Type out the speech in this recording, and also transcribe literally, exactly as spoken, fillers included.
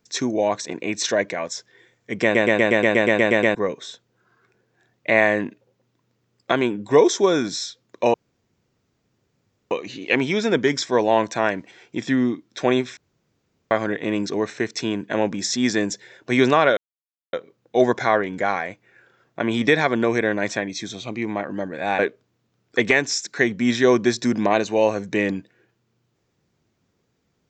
two walks, and eight strikeouts. Again, again, again, again, again, again, again, Gross. And, I mean, Gross was, oh, he, I mean, he was in the bigs for a long time. He threw twenty-five hundred innings over fifteen M L B seasons, but he was not a, a overpowering guy. I mean, he did have a no-hitter in nineteen ninety-two, so some people might remember that. But against Craig Biggio, this dude might as well have been